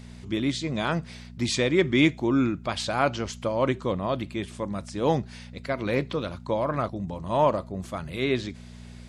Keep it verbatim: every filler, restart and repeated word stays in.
Bellissimo di Serie B col passaggio storico, no, di che formazione e Carletto della Corna con Bonora, con Fanesi.